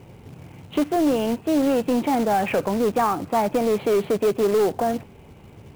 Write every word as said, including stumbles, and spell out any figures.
十四名纪律进站的手工艺匠在健力士世界纪录关